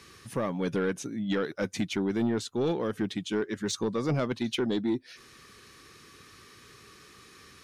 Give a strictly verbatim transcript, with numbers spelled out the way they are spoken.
from, whether it's you're a teacher within your school, or if your teacher, if your school doesn't have a teacher, maybe